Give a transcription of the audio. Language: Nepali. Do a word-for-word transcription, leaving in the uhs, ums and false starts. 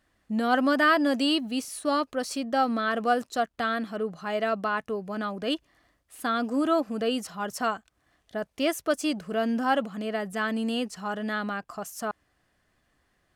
नर्मदा नदी विश्व प्रसिद्ध मार्बल चट्टानहरू भएर बाटो बनाउँदै साँघुरो हुँदै झर्छ र त्यसपछि धुन्धर भनेर जानिने झरनामा खस्छ।